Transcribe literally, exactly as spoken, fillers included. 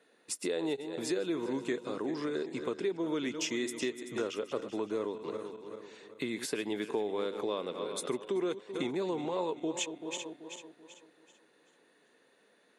Христиане взяли в руки оружие и потребовали чести даже от благородных. Их средневековая клановая структура имела мало общего